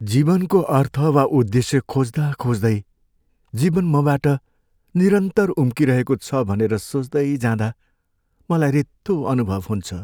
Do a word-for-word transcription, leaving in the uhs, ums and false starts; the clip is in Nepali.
जीवनको अर्थ वा उद्देश्य खोज्दा खोज्दै जीवन मबाट निरन्तर उम्किरहेको छ भनेर सोच्दै जाँदा मलाई रित्तो अनुभव हुन्छ।